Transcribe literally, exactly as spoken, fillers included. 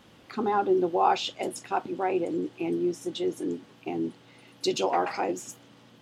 come out in the wash as copyright and, and usages and, and digital archives